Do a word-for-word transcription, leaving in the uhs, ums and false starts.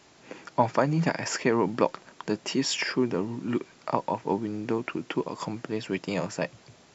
on finding their escape route blocked the thieves threw the loot out of A window to two accomplices waiting outside